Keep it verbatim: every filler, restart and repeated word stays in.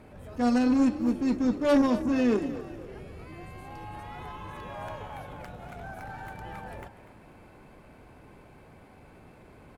car la lutte ne fait que commencer.